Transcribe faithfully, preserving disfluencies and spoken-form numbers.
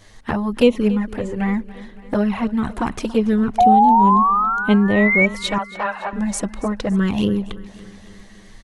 I will give thee my prisoner, though I had not thought to give him up to anyone, and therewith shalt thou have my support and my aid.